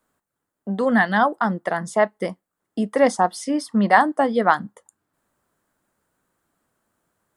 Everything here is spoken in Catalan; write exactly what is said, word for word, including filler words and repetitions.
D'una nau amb transsepte i tres absis mirant a llevant.